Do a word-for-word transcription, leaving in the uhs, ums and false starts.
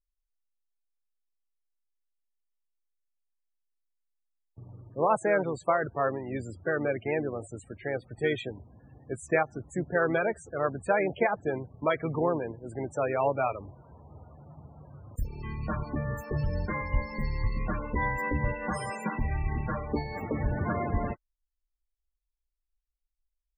The Los Angeles Fire Department uses paramedic ambulances for transportation. It's staffed with two paramedics, and our battalion captain, Michael Gorman, is going to tell you all about them.